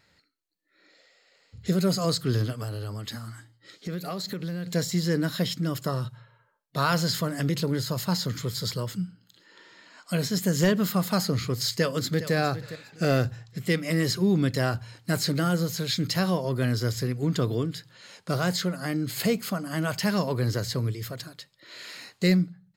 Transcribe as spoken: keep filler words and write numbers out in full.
Hier wird was ausgeblendet, meine Damen und Herren. Hier wird ausgeblendet, dass diese Nachrichten auf der Basis von Ermittlungen des Verfassungsschutzes laufen. Und es ist derselbe Verfassungsschutz, der uns mit, der, äh, mit dem N S U, mit der nationalsozialistischen Terrororganisation im Untergrund, bereits schon einen Fake von einer Terrororganisation geliefert hat. Dem